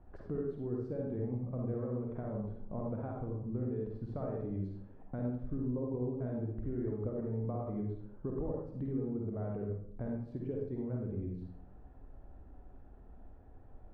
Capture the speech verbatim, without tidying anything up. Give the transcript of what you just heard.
experts were sending on their own account on behalf of learned societies and through local and imperial governing bodies reports dealing with the matter and suggesting remedies.